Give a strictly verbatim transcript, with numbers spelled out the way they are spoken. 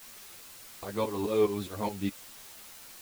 I go to Lowe's or Home Depot.